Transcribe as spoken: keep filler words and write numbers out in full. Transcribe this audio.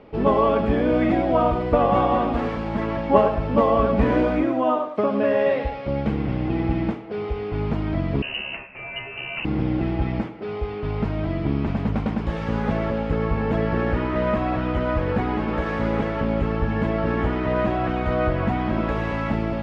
What more do you want from? What more do you want from me?